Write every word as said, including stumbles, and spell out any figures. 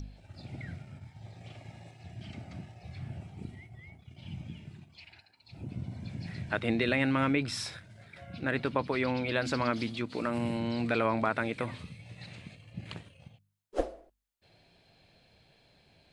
At hindi lang yan mga migs, narito pa po yung ilan sa mga video po ng dalawang batang ito.